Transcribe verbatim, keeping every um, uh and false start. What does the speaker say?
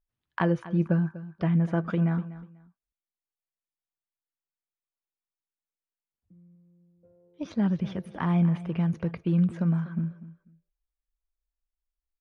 Alles Liebe, deine Sabrina. Ich lade dich jetzt ein, es dir ganz bequem zu machen.